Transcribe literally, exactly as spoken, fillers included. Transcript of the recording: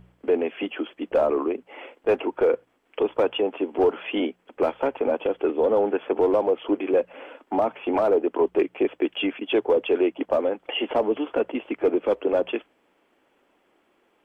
beneficiul spitalului, pentru că toți pacienții vor fi plasați în această zonă unde se vor lua măsurile maximale de protecție specifice cu acele echipamente și s-a văzut statistică, de fapt, în acest